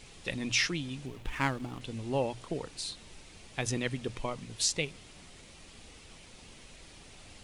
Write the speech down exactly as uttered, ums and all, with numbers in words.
and intrigue were paramount in the law courts, as in every department of state.